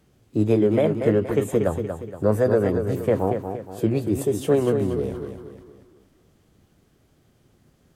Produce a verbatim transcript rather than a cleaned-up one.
Il est le même que le précédent, dans un domaine différent, celui des cessions immobilières.